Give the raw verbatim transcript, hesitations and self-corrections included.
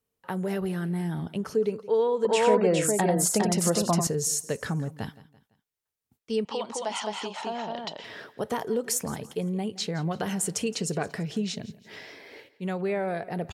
and where we are now, including all the all triggers, triggers and instinctive and responses that come with that. The importance, the importance of a healthy, of a healthy herd, herd, what that looks like in nature and what that has to teach us about cohesion. You know, we're at a